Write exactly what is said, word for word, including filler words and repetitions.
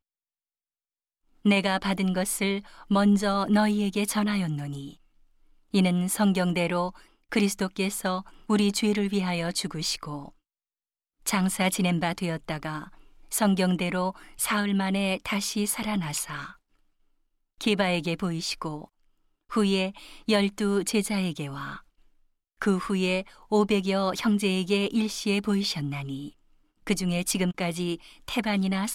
내가 받은 것을 먼저 너희에게 전하였노니 이는 성경대로 그리스도께서 우리 죄를 위하여 죽으시고 장사 지낸 바 되었다가 성경대로 사흘 만에 다시 살아나사 기바에게 보이시고 후에 열두 제자에게와 그 후에 오백여 형제에게 일시에 보이셨나니 그 중에 지금까지 태반이나